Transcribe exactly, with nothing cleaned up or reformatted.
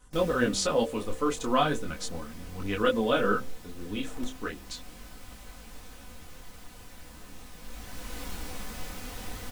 Milbury himself was the first to rise the next morning, and when he had read the letter, his relief was great.